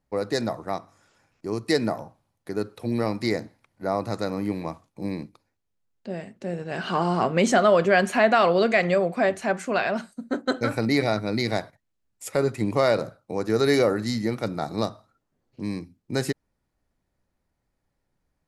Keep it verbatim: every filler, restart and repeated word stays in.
或者电脑上由电脑给它通上电，然后它才能用吗？嗯，对对对对，好好好，没想到我居然猜到了，我都感觉我快猜不出来了。那很厉害，很厉害，猜的挺快的。我觉得这个耳机已经很难了。嗯。